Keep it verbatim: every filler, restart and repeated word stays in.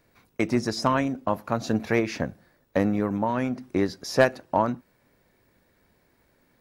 It is a sign of concentration, and your mind is set on